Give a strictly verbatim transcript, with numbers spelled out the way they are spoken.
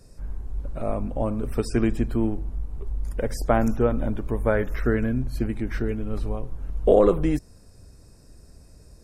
um, on the facility to expand to and, and to provide training, civic training as well. All of these